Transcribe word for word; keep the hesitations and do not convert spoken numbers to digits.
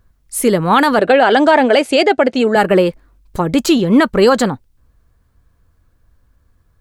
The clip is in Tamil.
சில மாணவர்கள் அலங்காரங்களை சேதப்படுத்தியுள்ளார்களே, படிச்சு என்ன பிரயோஜனம்?